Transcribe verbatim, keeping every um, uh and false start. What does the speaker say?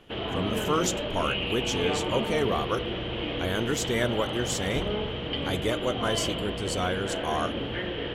from the first part, which is, okay, Robert, I understand what you're saying. I get what my secret desires are.